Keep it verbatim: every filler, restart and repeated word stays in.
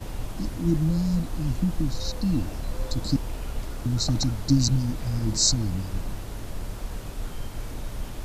It would need a heap of steel to clear such a dismal old ceremony.